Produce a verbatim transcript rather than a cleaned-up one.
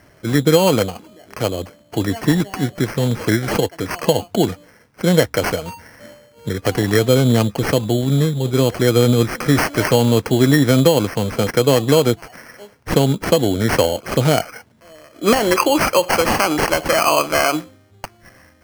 Liberalerna, kallad politik utifrån sju sorters kakor, för en vecka sedan. Med partiledaren Nyamko Sabuni, moderatledaren Ulf Kristersson och Tore Livendal från Svenska Dagbladet, som Sabuni sa så här. Människors också känsla av